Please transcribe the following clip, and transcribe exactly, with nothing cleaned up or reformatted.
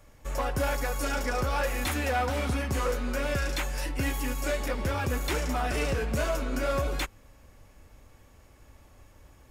Taka taka right see I wasn't good enough. If you think I'm gonna quit my head, no no.